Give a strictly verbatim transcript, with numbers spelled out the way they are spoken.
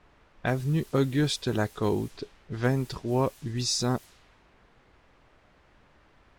Avenue Auguste Lacote, vingt-trois, huit cents